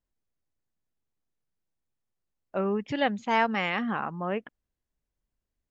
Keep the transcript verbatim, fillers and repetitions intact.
Ừ chứ làm sao mà họ mới